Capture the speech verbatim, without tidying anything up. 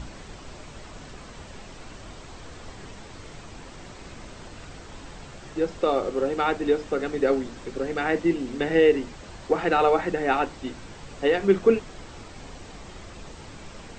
يا اسطى ابراهيم عادل يا اسطى جامد قوي. ابراهيم عادل مهاري، واحد على واحد هيعدي، هيعمل كل